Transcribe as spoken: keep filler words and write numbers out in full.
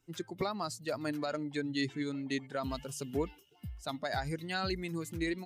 Cukup lama sejak main bareng Jun Ji Hyun di drama tersebut, sampai akhirnya Lee Min Ho sendiri